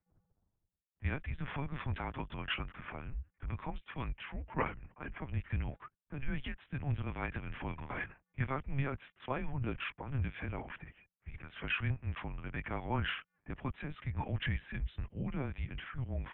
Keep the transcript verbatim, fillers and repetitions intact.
Dir hat diese Folge von Tatort Deutschland gefallen? Du bekommst von True Crime einfach nicht genug. Dann hör jetzt in unsere weiteren Folgen rein. Hier warten mehr als zweihundert spannende Fälle auf dich. Wie das Verschwinden von Rebecca Reusch, der Prozess gegen O J Simpson oder die Entführung